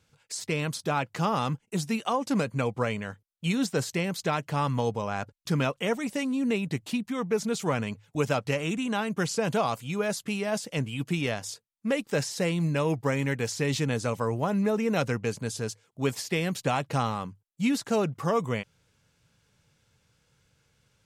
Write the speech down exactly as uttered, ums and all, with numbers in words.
Stamps dot com is the ultimate no-brainer. Use the Stamps dot com mobile app to mail everything you need to keep your business running with up to eighty-nine percent off U S P S and U P S. Make the same no-brainer decision as over one million other businesses with Stamps dot com. Use code PROGRAM.